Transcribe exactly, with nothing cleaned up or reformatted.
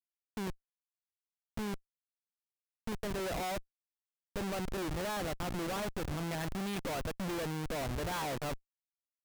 เป็นเดย์ออฟเป็นวันอื่นไม่ได้หรอครับหรือว่าให้ผมทำงานที่นี่ก่อนสักเดือนก่อนก็ได้ครับ